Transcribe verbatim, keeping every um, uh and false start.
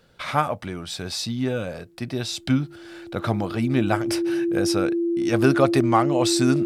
har oplevelse siger, at det der spyd, der kommer rimelig langt. Altså, jeg ved godt, det er mange år siden,